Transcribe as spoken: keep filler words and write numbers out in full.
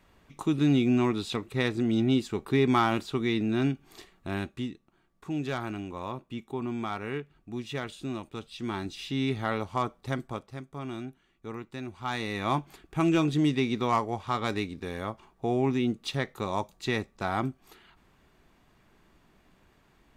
couldn't ignore the sarcasm in his work. 그의 말 속에 있는 에, 비, 풍자하는 거, 비꼬는 말을 무시할 수는 없었지만 she had her temper. temper는 요럴 땐 화예요. 평정심이 되기도 하고 화가 되기도 해요. hold in check, 억제했다.